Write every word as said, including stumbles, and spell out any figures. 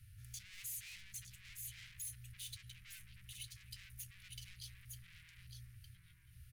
Die meiste Einwanderung in Russland besteht überwiegend durch die Interaktion durch traditionelle Menschen miteinander.